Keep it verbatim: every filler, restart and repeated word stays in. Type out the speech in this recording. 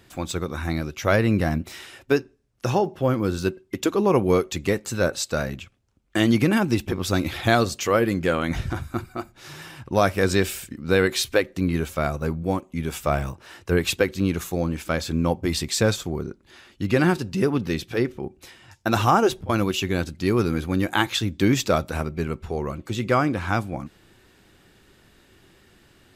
once I got the hang of the trading game. But the whole point was that it took a lot of work to get to that stage. And you're going to have these people saying, how's trading going? Like as if they're expecting you to fail. They want you to fail. They're expecting you to fall on your face and not be successful with it. You're going to have to deal with these people. And the hardest point at which you're going to have to deal with them is when you actually do start to have a bit of a poor run, because you're going to have one.